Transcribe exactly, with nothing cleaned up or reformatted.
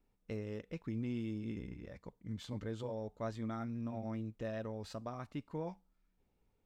e, e quindi ecco, mi sono preso quasi un anno intero sabbatico